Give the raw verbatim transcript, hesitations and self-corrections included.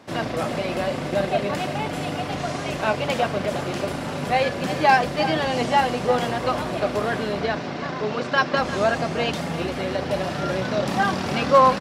Ah, kini gyapon siya dito. Guys, kini siya, steady na na siya, ligo na nato, ka-forward na siya. Kung mo stop daw, duwara ka break, dili sa ilan ka ng accelerator. Ligo.